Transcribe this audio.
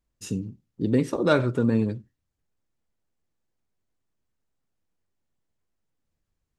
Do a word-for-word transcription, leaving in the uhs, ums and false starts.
sim. E bem saudável também, né?